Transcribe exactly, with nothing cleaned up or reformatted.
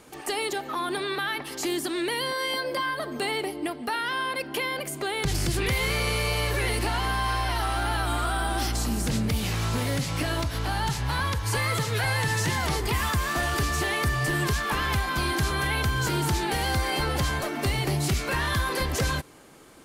Danger on her mind, she's a million dollar baby. Nobody can explain it. She's a miracle. She's a miracle. Oh, oh, she's a miracle. From the chains to the fire in the rain. She's a million dollar baby. She bound to drop.